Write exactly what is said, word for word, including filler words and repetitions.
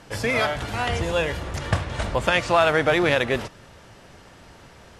See ya. Bye. See you later. Well, thanks a lot, everybody. We had a good